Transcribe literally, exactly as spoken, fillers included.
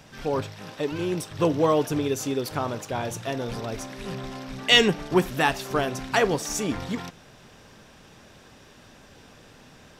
support. It means the world to me to see those comments, guys, and those likes. And with that, friends, I will see you